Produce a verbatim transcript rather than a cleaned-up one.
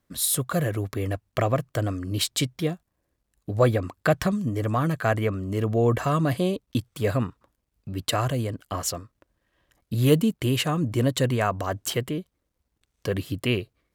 सुकररूपेण प्रवर्तनं निश्चित्य, वयं कथं निर्माणकार्यं निर्वोढामहे इत्यहं विचारयन् आसम्। यदि तेषां दिनचर्या बाध्यते तर्हि ते